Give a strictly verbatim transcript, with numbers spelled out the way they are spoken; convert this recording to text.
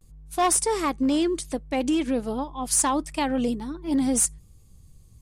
Foster had named the Pedee River of South Carolina in his